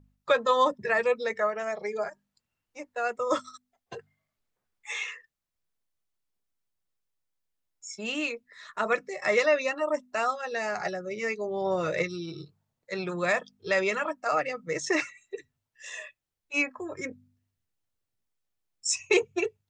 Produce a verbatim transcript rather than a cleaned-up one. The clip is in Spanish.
cuando mostraron la cámara de arriba y estaba todo. Sí, aparte, a ella le habían arrestado a la, a la dueña de como el, el lugar, le habían arrestado varias veces. Y, como- y- sí,